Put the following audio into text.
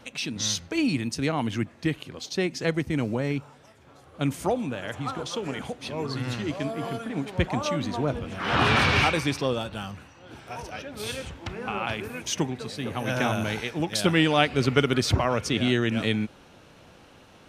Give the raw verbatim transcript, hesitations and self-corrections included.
action, mm. speed into the arm is ridiculous. Takes everything away. And from there, he's got so many options. Mm. He, he, can, he can pretty much pick and choose his weapon. How does he slow that down? I, I struggle to see how he can, mate. It looks yeah. to me like there's a bit of a disparity yeah. here in... Yeah. in